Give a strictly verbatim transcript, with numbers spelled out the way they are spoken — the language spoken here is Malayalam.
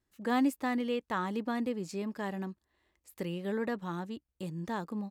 അഫ്ഗാനിസ്ഥാനിലെ താലിബാന്റെ വിജയം കാരണം സ്ത്രീകളുടെ ഭാവി എന്താകുമോ?